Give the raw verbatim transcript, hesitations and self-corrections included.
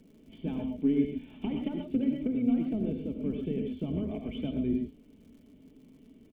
South breeze. High temps today pretty nice on this uh, first day of summer, upper seventies.